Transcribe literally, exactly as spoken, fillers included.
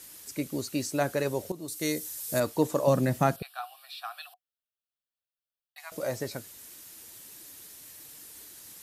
इसकी उसकी इस्लाह करे, वो खुद उसके कुफ्र और निफाक के कामों में शामिल हो। तो ऐसे शख्स